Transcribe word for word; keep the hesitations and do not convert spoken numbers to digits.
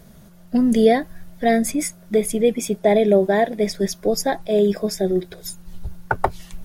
Un día, Francis decide visitar el hogar de su esposa e hijos adultos.